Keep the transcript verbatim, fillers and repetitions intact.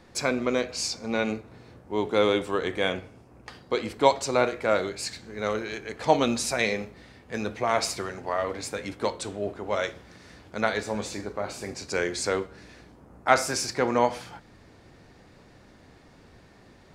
ten minutes, and then we'll go over it again. But you've got to let it go. It's, you know, a common saying in the plastering world is that you've got to walk away, and that is honestly the best thing to do. So as this is going off,